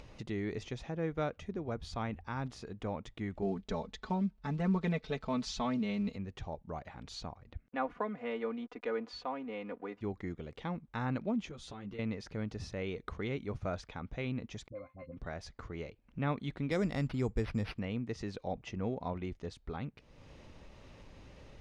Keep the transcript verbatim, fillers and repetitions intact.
to do is just head over to the website ads dot google dot com, and then we're going to click on sign in in the top right hand side. Now from here you'll need to go and sign in with your Google account, and once you're signed in it's going to say create your first campaign. Just go ahead and press create. Now you can go and enter your business name. This is optional, I'll leave this blank.